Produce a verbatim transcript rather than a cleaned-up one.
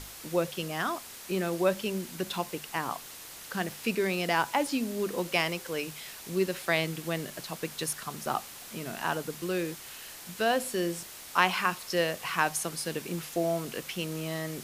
working out, you know, working the topic out, kind of figuring it out as you would organically with a friend when a topic just comes up, you know, out of the blue, versus I have to have some sort of informed opinion